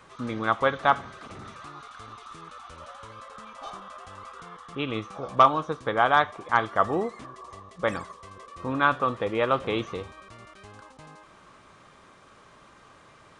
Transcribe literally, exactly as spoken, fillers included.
ninguna puerta. Y listo. Vamos a esperar a, al Kabú. Bueno, una tontería lo que hice.